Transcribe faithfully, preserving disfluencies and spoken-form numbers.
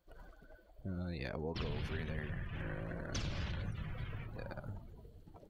Uh, yeah, we'll go over there. Uh, yeah.